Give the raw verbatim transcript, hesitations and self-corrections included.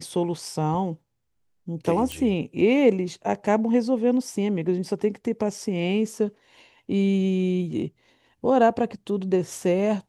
solução. Então, Entendi. assim, eles acabam resolvendo sim, amiga. A gente só tem que ter paciência e orar para que tudo dê certo.